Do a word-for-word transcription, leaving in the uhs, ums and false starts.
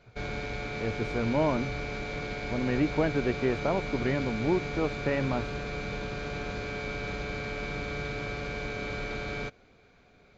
este sermón cuando me di cuenta de que estamos cubriendo muchos temas